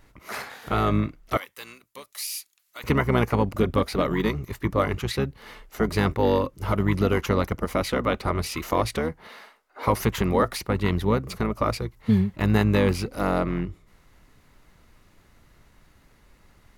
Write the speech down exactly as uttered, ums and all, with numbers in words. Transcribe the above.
Um, all right, then books. I can recommend a couple of good books about reading if people are interested. For example, How to Read Literature Like a Professor by Thomas C. Foster. How Fiction Works by James Wood. It's kind of a classic. Mm-hmm. And then there's um,